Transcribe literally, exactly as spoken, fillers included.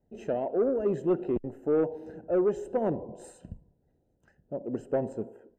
are always looking for a response. Not the response of